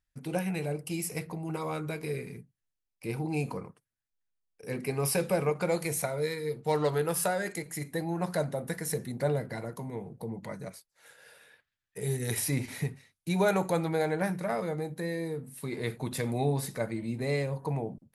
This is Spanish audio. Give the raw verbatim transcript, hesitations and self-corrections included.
cultura general, Kiss es como una banda que, que es un ícono. El que no sepa de rock creo que sabe, por lo menos sabe que existen unos cantantes que se pintan la cara como, como payasos. Eh, sí. Y bueno, cuando me gané las entradas, obviamente fui, escuché música, vi videos, como